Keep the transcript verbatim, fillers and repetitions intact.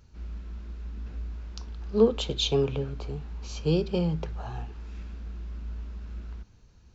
лучше чем люди серия два